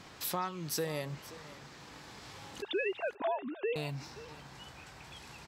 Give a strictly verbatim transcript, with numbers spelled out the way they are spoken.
Fernsehen.